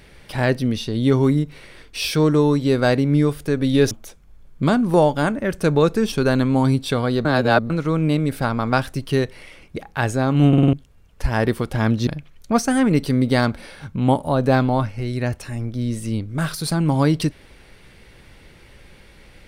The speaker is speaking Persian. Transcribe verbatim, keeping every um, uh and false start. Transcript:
کج میشه، یهویی شلو یه وری میفته به یه سمت. من واقعا ارتباط شدن ماهیچه های ادب رو نمیفهمم وقتی که ازمون تعریف و تمجید. واسه همینه که میگم ما آدما حیرت انگیزیم، مخصوصا ماهایی که